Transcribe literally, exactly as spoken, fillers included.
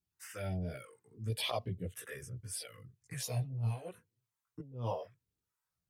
the the topic of today's episode. Is that loud? No.